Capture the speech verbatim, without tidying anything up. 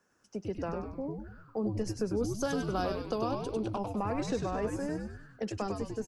die Gedanken und das Bewusstsein bleibt dort und auf magische Weise entspannt sich das